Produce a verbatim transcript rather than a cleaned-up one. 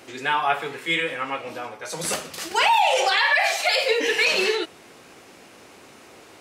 Because now I feel defeated and I'm not going down like that. So what's up? Wait, why am I chasing three?